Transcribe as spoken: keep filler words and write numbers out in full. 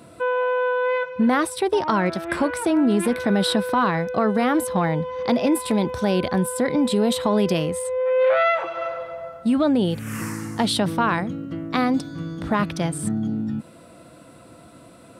Master the art of coaxing music from a shofar or ram's horn, an instrument played on certain Jewish holy days. You will need a shofar and practice.